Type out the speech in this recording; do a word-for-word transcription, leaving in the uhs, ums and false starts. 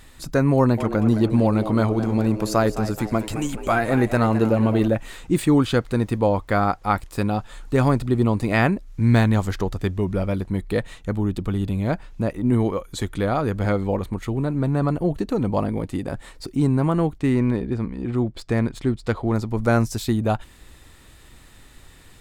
Så den morgonen klockan nio på morgonen kommer jag ihåg, då var man in på sajten så fick man knipa en liten andel där man ville. I fjol köpte ni tillbaka aktierna. Det har inte blivit någonting än, men jag har förstått att det bubblar väldigt mycket. Jag bor ute på Lidingö. Nej, nu cyklar jag, jag behöver vardagsmotionen. Men när man åkte tunnelbanan en gång i tiden, så innan man åkte in liksom, i Ropsten, slutstationen, så på vänster sida